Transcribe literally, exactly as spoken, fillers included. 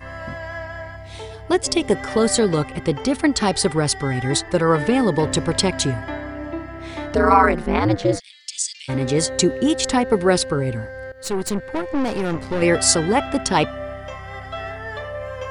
Let's take a closer look at the different types of respirators that are available to protect you. There are advantages and disadvantages to each type of respirator, so it's important that your employer select the type